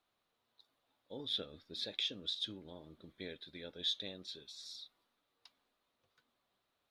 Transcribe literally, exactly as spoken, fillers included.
Also, the section was too long compared to the other stanzas.